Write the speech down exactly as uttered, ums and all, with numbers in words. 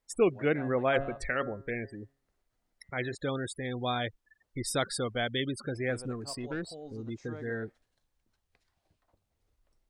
Still good in real life, but terrible in fantasy. I just don't understand why he sucks so bad. Maybe it's because he has no receivers. Maybe because they're